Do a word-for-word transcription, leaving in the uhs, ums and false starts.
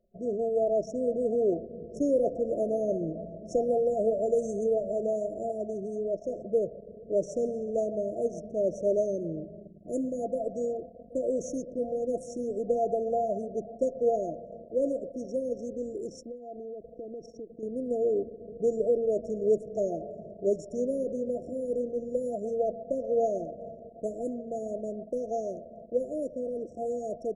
به ورسوله خيرة الأنام صلى الله عليه وعلى آله وصحبه وسلم أزكى سلام. أما بعد، فأوصيكم ونفسي عباد الله بالتقوى والاعتزاز بالإسلام والتمسك منه بالعروة الوثقى واجتناب محارم الله والطغوى. فأما من طغى وآثر الحياة